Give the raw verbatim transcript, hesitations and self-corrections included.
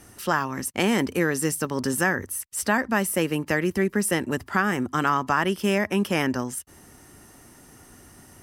flowers, and irresistible desserts. Start by saving thirty-three percent with Prime on all body care and candles.